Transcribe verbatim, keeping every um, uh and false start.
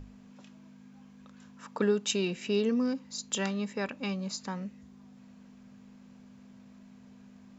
включи фильмы с дженнифер энистон